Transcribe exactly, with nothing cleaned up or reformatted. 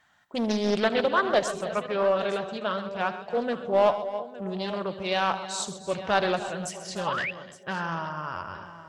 Quindi la mia domanda è stata proprio relativa anche a come può l'Unione Europea supportare la transizione. Ah,